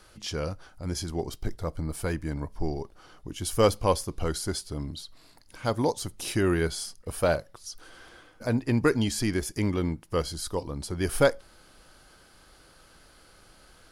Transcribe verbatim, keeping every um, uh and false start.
feature, and this is what was picked up in the Fabian report, which is first past the post systems, have lots of curious effects. And in Britain you see this England versus Scotland. So the effect